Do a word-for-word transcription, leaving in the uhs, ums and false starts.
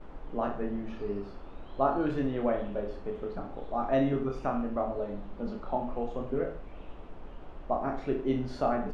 like there usually is. Like there was in the away end, basically, for example. Like any other stand in Bramall Lane, there's a concourse under it. But actually inside the